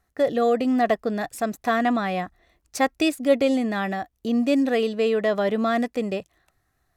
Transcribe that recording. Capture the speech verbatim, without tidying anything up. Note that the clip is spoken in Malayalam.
ക്ക് ലോഡിംഗ് നടക്കുന്ന സംസ്ഥാനമായ ഛത്തീസ്ഗഢിൽ നിന്നാണ് ഇന്ത്യൻ റെയിൽവേയുടെ വരുമാനത്തിന്റെ